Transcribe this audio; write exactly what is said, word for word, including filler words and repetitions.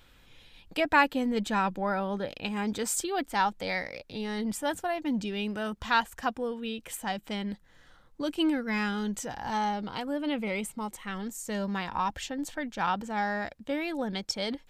get back in the job world and just see what's out there. And so that's what I've been doing the past couple of weeks. I've been looking around. Um, I live in a very small town, so my options for jobs are very limited.